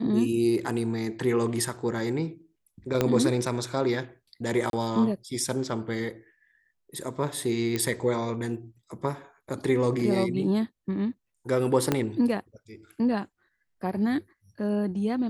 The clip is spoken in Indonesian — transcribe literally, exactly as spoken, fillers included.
Mm-hmm. di anime trilogi Sakura ini nggak ngebosanin mm-hmm. sama sekali ya, dari awal Enggak. season sampai apa si sequel dan apa triloginya ini mm-hmm. nggak ngebosanin. Enggak, enggak, karena uh, dia memang